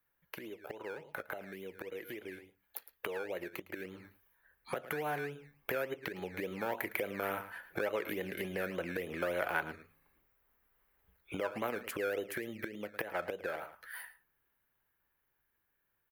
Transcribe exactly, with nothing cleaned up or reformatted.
ki ikuto kaka miyo obuto iri to owaco ki bim ma twal pe wacci timo gin mo keken ma weko in inen maleng loyo an. Lok man ocwero cwiny bim matek adada.